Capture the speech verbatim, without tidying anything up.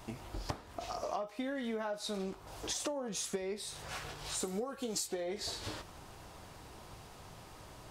Uh, up here you have some storage space, some working space.